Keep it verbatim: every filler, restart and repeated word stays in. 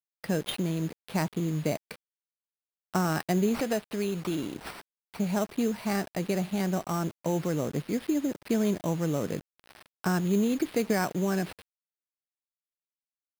coach named Kathy Vick. Uh, and these are the three Ds to help you ha- get a handle on overload. If you're feeling, feeling overloaded, um, you need to figure out one of